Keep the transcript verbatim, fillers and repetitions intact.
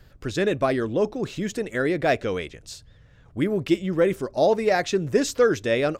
Presented by your local Houston area Geico agents. We will get you ready for all the action this Thursday on